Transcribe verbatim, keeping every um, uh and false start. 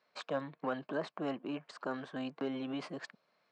OnePlus twelve, it comes with twelve G B